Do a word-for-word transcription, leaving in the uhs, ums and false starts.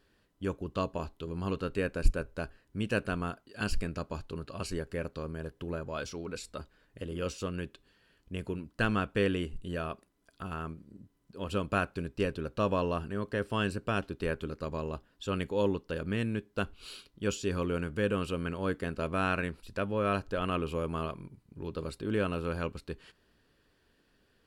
joku tapahtuu. Me halutaan tietää sitä, että mitä tämä äsken tapahtunut asia kertoo meille tulevaisuudesta. Eli jos on nyt niin kuin tämä peli ja ää, se on päättynyt tietyllä tavalla, niin okei, fine, se päättyi tietyllä tavalla. Se on niin kuin ollutta ja mennyttä. Jos siihen on lyönyt vedon, se on mennyt oikein tai väärin. Sitä voi lähteä analysoimaan, luultavasti ylianalysoida helposti.